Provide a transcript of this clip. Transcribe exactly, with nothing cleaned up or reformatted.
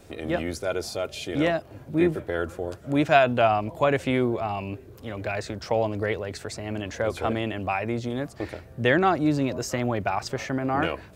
and yep. use that as such, you know, yeah, be prepared for? We've had um, quite a few um, you know, guys who troll on the Great Lakes for salmon and trout That's come right. in and buy these units. Okay. They're not using it the same way bass fishermen are, no.